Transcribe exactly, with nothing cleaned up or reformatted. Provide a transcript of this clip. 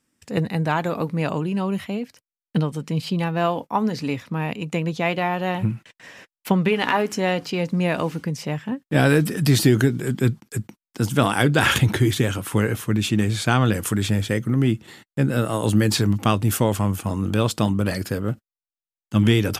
En, en daardoor ook meer olie nodig heeft. En dat het in China wel anders ligt. Maar ik denk dat jij daar uh, hm. van binnenuit uh, Tjeerd meer over kunt zeggen. Ja, het, het is natuurlijk... Het, het, het, dat is wel een uitdaging, kun je zeggen, voor, voor de Chinese samenleving, voor de Chinese economie. En als mensen een bepaald niveau van, van welstand bereikt hebben, dan wil je dat